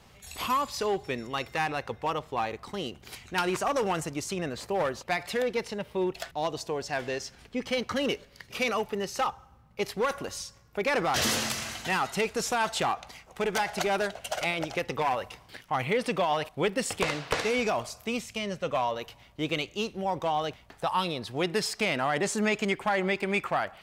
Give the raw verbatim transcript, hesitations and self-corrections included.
pops open like that, like a butterfly to clean. Now these other ones that you've seen in the stores, bacteria gets in the food, all the stores have this, you can't clean it. You can't open this up. It's worthless. Forget about it. Now take the slab chop, put it back together, and you get the garlic. All right, here's the garlic with the skin. There you go. These skins the garlic. You're gonna eat more garlic. The onions with the skin. All right, this is making you cry, making me cry.